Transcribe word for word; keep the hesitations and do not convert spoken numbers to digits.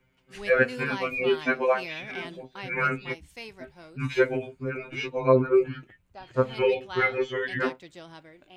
With New Life Live here, and I'm with my favorite hosts, Doctor Henry Cloud and Doctor Jill Hubbard.